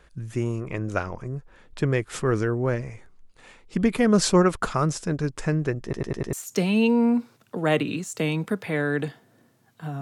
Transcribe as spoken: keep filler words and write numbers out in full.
theing and thouing, to make further way. He became a sort of constant attendant. Staying ready, staying prepared,